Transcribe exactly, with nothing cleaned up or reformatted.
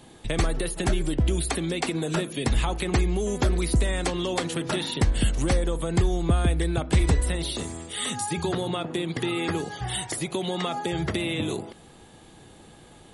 And my destiny reduced to making a living. How can we move when we stand on law and tradition? Read of a new mind and I paid attention. Ziko mo mapempelo, ziko mo mapempelo.